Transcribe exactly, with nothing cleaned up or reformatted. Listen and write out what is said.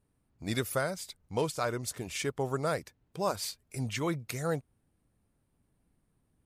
Need it fast? Most items can ship overnight. Plus, enjoy guaranteed